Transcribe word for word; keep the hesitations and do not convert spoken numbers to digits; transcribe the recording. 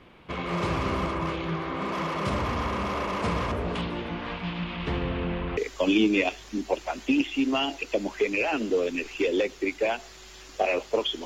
Con líneas importantísimas, estamos generando energía eléctrica para los próximos